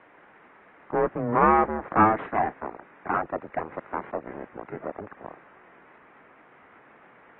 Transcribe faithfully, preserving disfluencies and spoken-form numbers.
Guten Morgen, Frau Schäfer, raunte die ganze Klasse wie mit motiviertem Chor.